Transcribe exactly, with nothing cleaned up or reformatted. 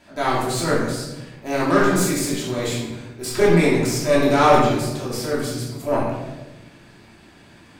down for service. In an emergency situation, this could mean extended outages until the service is performed.